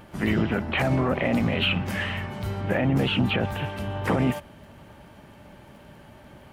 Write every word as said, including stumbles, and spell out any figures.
Use a camera animation. The animation just twenty